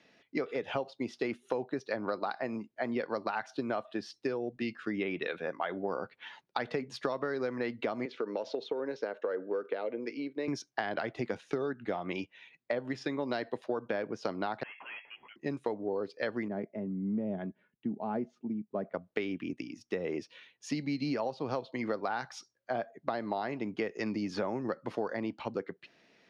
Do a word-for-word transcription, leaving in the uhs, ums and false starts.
you know, it helps me stay focused and relax and, and yet relaxed enough to still be creative at my work. I take the strawberry lemonade gummies for muscle soreness after I work out in the evenings, and I take a third gummy every single night before bed with some knockout InfoWars every night, and man, do I sleep like a baby these days. C B D also helps me relax uh, my mind and get in the zone right before any public